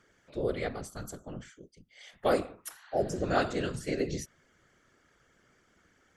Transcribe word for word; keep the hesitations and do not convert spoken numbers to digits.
attori abbastanza conosciuti. Poi, oggi come oggi non si registra